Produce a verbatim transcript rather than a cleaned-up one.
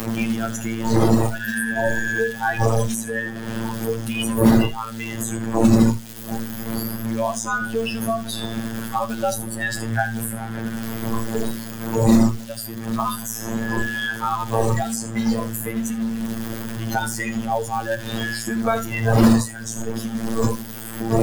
Ilias Leben von einer Frau für Einkaufswelt und diese von den Armeen zu kommen. Ja, sagt Joschebot, aber lasst uns erst die Karte fragen. Das wird gemacht, aber die ganzen Bücher und Fenster, die kannst du eigentlich auch alle ein Stück weit in der Herrn sprechen.